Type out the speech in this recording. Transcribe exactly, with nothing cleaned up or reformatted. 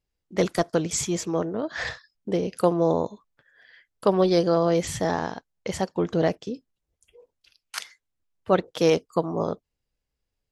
del catolicismo, ¿no? De cómo, cómo llegó esa, esa cultura aquí, porque como